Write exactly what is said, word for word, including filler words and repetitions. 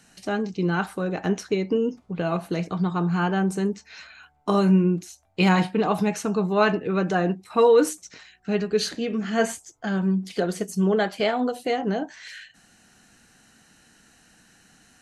dann, die die Nachfolge antreten oder auch vielleicht auch noch am Hadern sind. Und ja, ich bin aufmerksam geworden über deinen Post, weil du geschrieben hast, ähm, ich glaube, es ist jetzt ein Monat her ungefähr, ne?